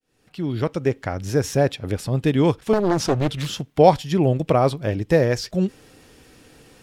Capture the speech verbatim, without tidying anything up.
que o J D K dezessete, a versão anterior, foi um lançamento de suporte de longo prazo, L T S, com